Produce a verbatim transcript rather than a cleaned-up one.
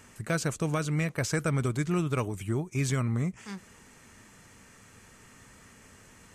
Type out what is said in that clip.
Ειδικά σε αυτό βάζει μια κασέτα με το τίτλο του τραγουδιού, Easy on Me. Mm.